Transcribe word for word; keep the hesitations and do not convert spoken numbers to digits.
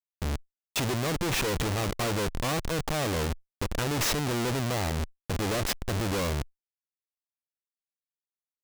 She did not wish her to have either part or parley with any single living man of the rest of the world.